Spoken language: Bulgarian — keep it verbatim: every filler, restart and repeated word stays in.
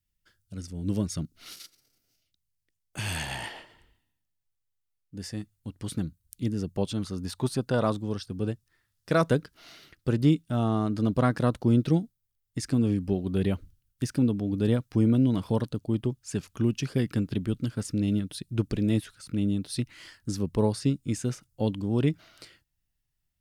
Развълнуван съм. Да се отпуснем и да започнем с дискусията. Разговорът ще бъде кратък. Преди а, да направя кратко интро, искам да ви благодаря. Искам да благодаря поименно на хората, които се включиха и контрибютнаха с мнението си, допринесоха с мнението си, с въпроси и с отговори.